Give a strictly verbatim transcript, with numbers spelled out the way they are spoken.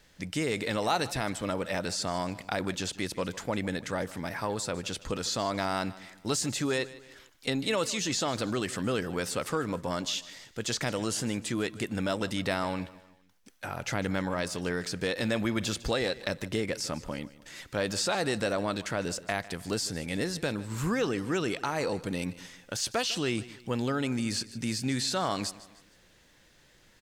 the gig. And a lot of times when I would add a song, I would just be, it's about a twenty minute drive from my house. I would just put a song on, listen to it. And, you know, it's usually songs I'm really familiar with, so I've heard them a bunch, but just kind of listening to it, getting the melody down, uh, trying to memorize the lyrics a bit, and then we would just play it at the gig at some point. But I decided that I wanted to try this active listening, and it has been really, really eye-opening, especially when learning these, these new songs.